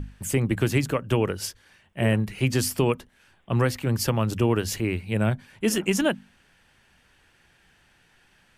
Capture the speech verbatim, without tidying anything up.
thing because he's got daughters and he just thought, I'm rescuing someone's daughters here, you know. Is it, isn't it